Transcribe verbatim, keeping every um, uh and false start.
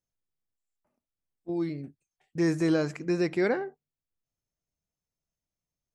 Uy, ¿desde las, desde qué hora?